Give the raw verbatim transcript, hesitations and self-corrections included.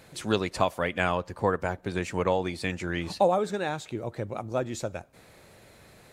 It's really tough right now at the quarterback position with all these injuries. Oh, I was going to ask you. Okay, but I'm glad you said that.